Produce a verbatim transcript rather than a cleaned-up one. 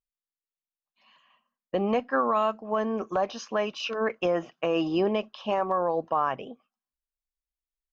The Nicaraguan legislature is a unicameral body.